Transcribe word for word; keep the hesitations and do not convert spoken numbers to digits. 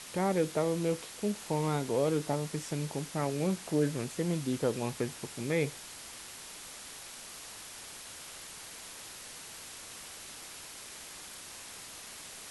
Cara, eu tava meio que com fome agora, eu tava pensando em comprar alguma coisa, mano. Você me indica alguma coisa pra comer?